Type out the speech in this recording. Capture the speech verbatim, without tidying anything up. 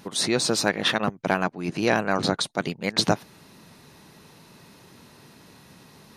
Les porcions se segueixen emprant avui dia en els experiments de